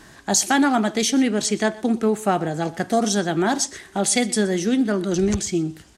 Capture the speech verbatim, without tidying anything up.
Es fan a la mateixa Universitat Pompeu Fabra del catorze de març al setze de juny del dos mil cinc.